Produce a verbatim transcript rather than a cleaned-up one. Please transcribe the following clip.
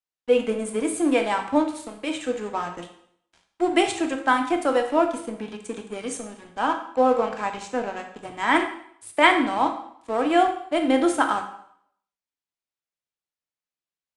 ve denizleri simgeleyen Pontus'un beş çocuğu vardır. Bu beş çocuktan Keto ve Phorkys'in birliktelikleri sonucunda Gorgon kardeşler olarak bilinen Sthenno, Thorio ve Medusa ad